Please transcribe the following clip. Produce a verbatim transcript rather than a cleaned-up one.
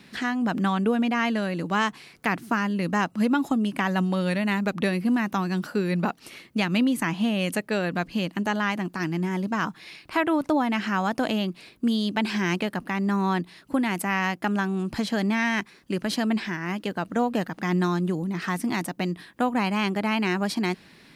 ข้างแบบนอนด้วยไม่ได้เลยหรือว่ากัดฟันหรือแบบเฮ้ยบางคนมีการละเมอด้วยนะแบบเดินขึ้นมาตอนกลางคืนแบบอย่างไม่มีสาเหตุจะเกิดแบบเหตุอันตรายต่างๆนานาหรือเปล่าถ้ารู้ตัวนะคะว่าตัวเองมีปัญหาเกี่ยวกับการนอนคุณอาจจะกำลังเผชิญหน้าหรือเผชิญปัญหาเกี่ยวกับโรคเกี่ยวกับการนอนอยู่นะคะซึ่งอาจจะเป็นโรคร้ายแรงก็ได้นะเพราะฉะนั้น